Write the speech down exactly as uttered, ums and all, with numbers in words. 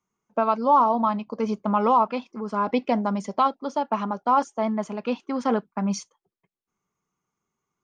peavad loaomanikud esitama loa kehtivusaja pikendamise taotluse vähemalt aasta enne selle kehtivuse lõppemist.